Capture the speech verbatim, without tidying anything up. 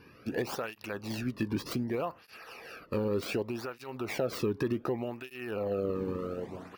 S A avec la dix-huit et de Stinger, euh, sur des avions de chasse télécommandés. Euh, bon,